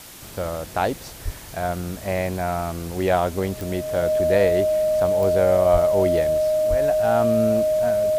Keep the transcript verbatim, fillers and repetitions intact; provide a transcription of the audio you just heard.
uh, types. Um, and um, we are going to meet uh, today some other uh, O E Ms. Well, um, uh,